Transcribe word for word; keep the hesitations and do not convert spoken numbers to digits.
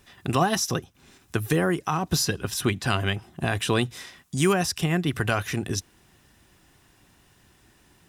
And lastly, the very opposite of sweet timing, actually, U S candy production is